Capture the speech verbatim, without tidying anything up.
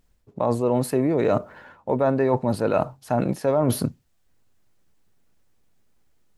Bazıları onu seviyor ya. O bende yok mesela. Sen sever misin?